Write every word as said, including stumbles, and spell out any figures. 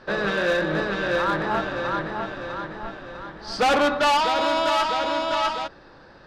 सरदार